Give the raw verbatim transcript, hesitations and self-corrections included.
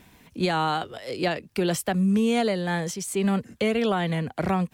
Ja, ja kyllä sitä mielellään, siis siinä on erilainen rankka